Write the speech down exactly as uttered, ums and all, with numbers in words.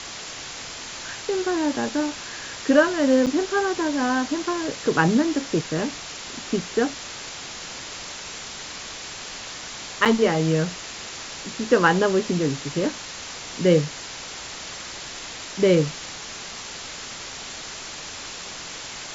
펜팔하다가 그러면은 펜팔하다가 펜팔 그 만난 적도 있어요? 직접? 아니 아니요. 직접 만나 보신 적 있으세요? 네. 네.